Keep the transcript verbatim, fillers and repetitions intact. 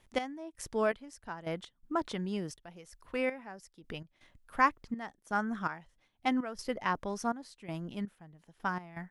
Then they explored his cottage, much amused by his queer housekeeping, cracked nuts on the hearth, and roasted apples on a string in front of the fire.